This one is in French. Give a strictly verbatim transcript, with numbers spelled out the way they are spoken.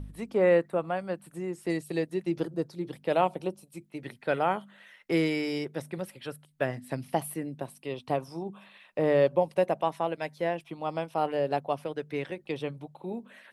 Tu dis que toi-même, tu dis c'est c'est le Dieu des bri de tous les bricoleurs. Fait que là, tu dis que tu es bricoleur et parce que moi, c'est quelque chose qui ben, ça me fascine parce que je t'avoue, heu, bon, peut-être à part faire le maquillage puis moi-même faire le la coiffure de perruque que j'aime beaucoup,